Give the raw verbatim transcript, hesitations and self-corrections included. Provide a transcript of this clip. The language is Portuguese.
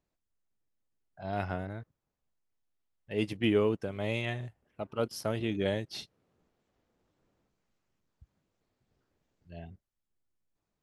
Aham. A H B O também é uma produção gigante. Né?